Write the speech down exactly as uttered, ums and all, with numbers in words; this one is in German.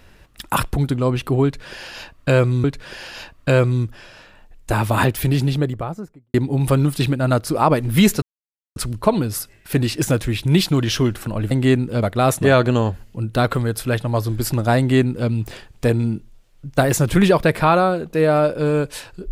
acht Punkte, glaube ich, geholt. Ähm, ähm, da war halt, finde ich, nicht mehr die Basis gegeben, um vernünftig miteinander zu arbeiten. Wie es dazu gekommen ist, finde ich, ist natürlich nicht nur die Schuld von Oliver Glasner, äh, Glasner. Ja, genau. Und da können wir jetzt vielleicht noch mal so ein bisschen reingehen, ähm, denn da ist natürlich auch der Kader, der äh,